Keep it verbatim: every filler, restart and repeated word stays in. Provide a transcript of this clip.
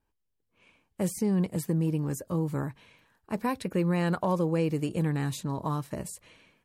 As soon as the meeting was over, I practically ran all the way to the international office.